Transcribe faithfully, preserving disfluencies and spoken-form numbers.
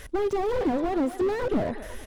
Why, Diana, what is the matter?